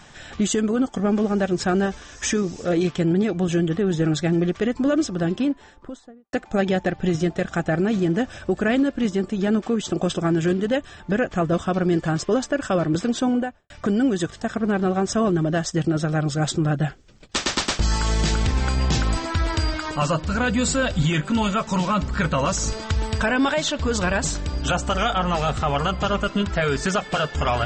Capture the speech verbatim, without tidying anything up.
Дүйсенбі күні құрбан болғандардың саны үшеу екен. Міне бұл жөнінде де өздеріңізге әңгімелеп беретін боламыз. Бұдан кейін постсоветтік плагиатор президенттер қатарына енді Украина президенті Януковичтің қосылғаны жөнінде де бір талдау хабармен таныс боласыздар. Хабарымыздың соңында күннің өзекті тақырыбына арналған сауалнамада сіздердің назарларыңызға ұсынылады. Азаттық радиосы еркін ойға құрылған пікірталас, қарама-қайшы көзқарас, жастарға арналған хабарлар тарататын тәуелсіз ақпарат құралы.